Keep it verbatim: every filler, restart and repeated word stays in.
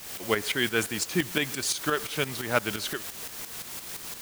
way through, there's these two big descriptions. We had the description